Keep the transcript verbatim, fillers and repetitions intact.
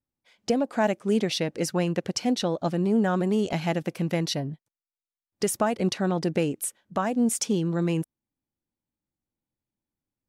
Democratic leadership is weighing the potential of a new nominee ahead of the convention. Despite internal debates, Biden's team remains